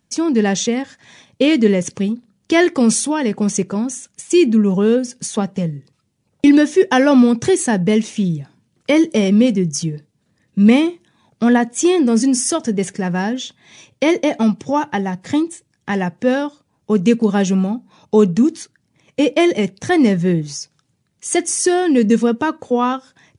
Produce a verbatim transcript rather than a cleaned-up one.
de la chair et de l'esprit, quelles qu'en soient les conséquences, si douloureuses soient-elles. Il me fut alors montré sa belle-fille. Elle est aimée de Dieu, mais on la tient dans une sorte d'esclavage. Elle est en proie à la crainte, à la peur, au découragement, au doute, et elle est très nerveuse. Cette sœur ne devrait pas croire